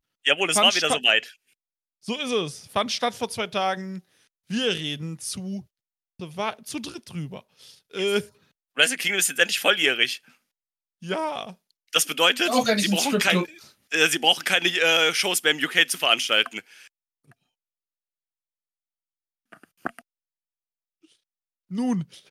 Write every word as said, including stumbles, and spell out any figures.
Jawohl, es war wieder soweit. So ist es. Fand statt vor zwei Tagen. Wir reden zu, zu dritt drüber. Äh, Wrestle Kingdom ist jetzt endlich volljährig. Ja. Das bedeutet, sie brauchen, kein, äh, sie brauchen keine äh, Shows mehr im U K zu veranstalten. Nun,